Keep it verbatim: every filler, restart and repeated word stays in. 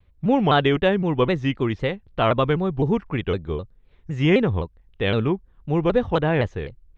মোৰ মা-দেউতাই মোৰ বাবে যি কৰিছে তাৰ বাবে মই বহুত কৃতজ্ঞ। যিয়েই নহওক তেওঁলোক মোৰ বাবে সদায় আছে।